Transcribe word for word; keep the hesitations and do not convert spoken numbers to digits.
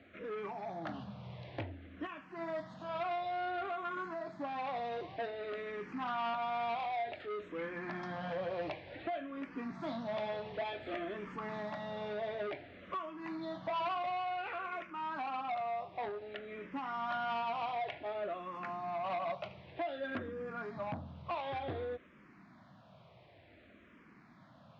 It's not this way, and we can sing and dance and sway, holding you tight, my love, holding you tight, my love. Hey, hey, hey, hey, hey.